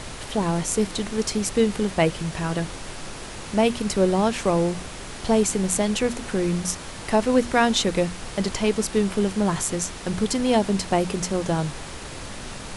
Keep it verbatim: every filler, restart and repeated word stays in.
Flour sifted with a teaspoonful of baking powder. Make into a large roll, place in the centre of the prunes, cover with brown sugar and a tablespoonful of molasses and put in the oven to bake until done.